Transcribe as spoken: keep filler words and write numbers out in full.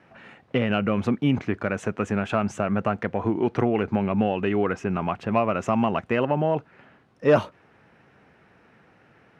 en av dem som inte lyckades sätta sina chanser med tanke på hur otroligt många mål det gjorde sina matcher. Vad var det, sammanlagt elva mål? Ja.